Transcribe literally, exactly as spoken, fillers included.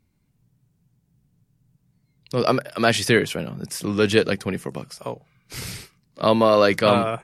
No, I'm I'm actually serious right now. It's legit like twenty-four bucks. Oh. Um, uh, like um, uh,